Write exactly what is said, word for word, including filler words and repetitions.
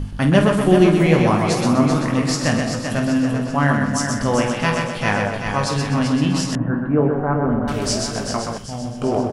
I never fully realized the number and extent of feminine requirements until a hack cab deposited my niece and her deal traveling cases at our home door.